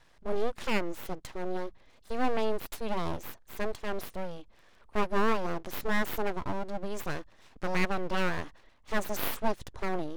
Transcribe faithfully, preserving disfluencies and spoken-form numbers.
When he comes, said Tonya, he remains two days, sometimes three. Gregorio, the small son of old Louisa, the lavandera, has a swift pony.